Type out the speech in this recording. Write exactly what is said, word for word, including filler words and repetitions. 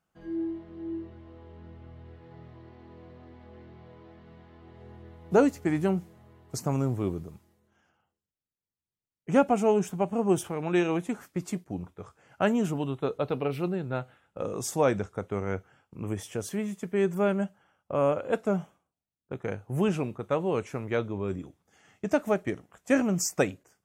Давайте перейдем к основным выводам. Я, пожалуй, что попробую сформулировать их в пяти пунктах. Они же будут отображены на э, слайдах, которые вы сейчас видите перед вами. Э, это такая выжимка того, о чем я говорил. Итак, во-первых, термин state.